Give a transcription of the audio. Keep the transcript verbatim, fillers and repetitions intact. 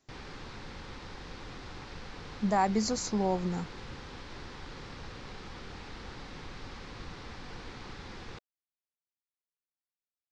да безусловно